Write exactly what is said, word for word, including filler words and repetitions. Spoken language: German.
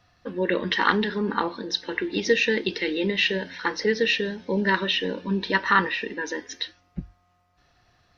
wurde unter anderem auch ins Portugiesische, Italienische, Französische, Ungarische und Japanische übersetzt.